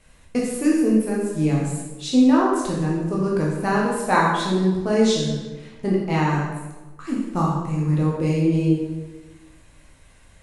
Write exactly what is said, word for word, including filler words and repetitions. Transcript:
If Susan says yes, she nods to them with a look of satisfaction and pleasure, and adds, "I thought they would obey me."